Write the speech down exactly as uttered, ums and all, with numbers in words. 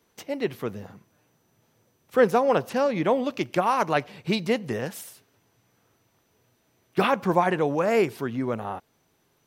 intended for them. Friends, I want to tell you, don't look at God like He did this. God provided a way for you and I.